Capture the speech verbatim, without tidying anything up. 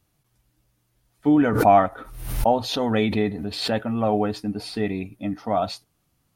Fuller Park, also rated the second lowest in the city in trust.